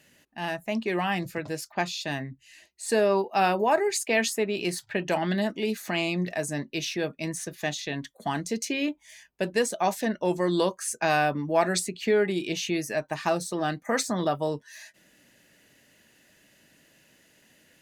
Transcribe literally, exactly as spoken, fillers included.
Uh, thank you, Ryan, for this question. So uh, water scarcity is predominantly framed as an issue of insufficient quantity, but this often overlooks um, water security issues at the household and personal level